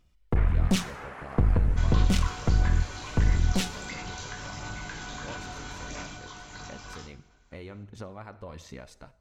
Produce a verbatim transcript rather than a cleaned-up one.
Se on vähän toissijasta.